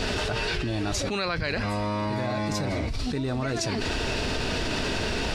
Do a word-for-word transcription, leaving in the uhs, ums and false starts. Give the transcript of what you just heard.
Main আছে। কোন এলাকা এটা? তেলিয়ামরা ইচ্ছা।